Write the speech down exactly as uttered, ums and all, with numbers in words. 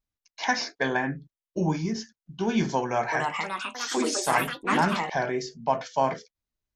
Cellbilen, ŵydd, dwy fowler het, phwysau, nantperis, bodffordd.